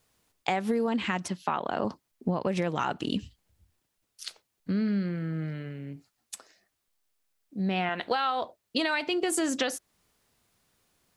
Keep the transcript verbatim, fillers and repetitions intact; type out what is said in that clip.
everyone had to follow, what would your law be? Mm. Man. Well, you know, I think this is just